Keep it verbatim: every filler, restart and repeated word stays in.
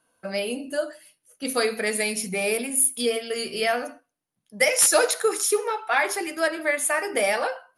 que foi o presente deles, e, ele, e ela deixou de curtir uma parte ali do aniversário dela